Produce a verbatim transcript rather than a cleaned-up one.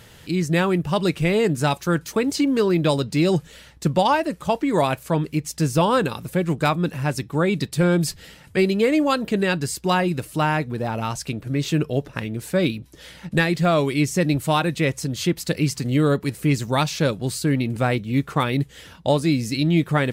is now in public hands after a twenty million dollars deal to buy the copyright from its designer. The federal government has agreed to terms, meaning anyone can now display the flag without asking permission or paying a fee. NATO is sending fighter jets and ships to Eastern Europe with fears Russia will soon invade Ukraine. Aussies in Ukraine